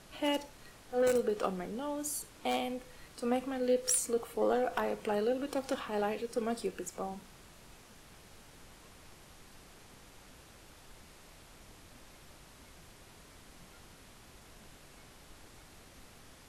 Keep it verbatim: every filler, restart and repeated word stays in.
head, a little bit on my nose, and to make my lips look fuller, I apply a little bit of the highlighter to my Cupid's bow.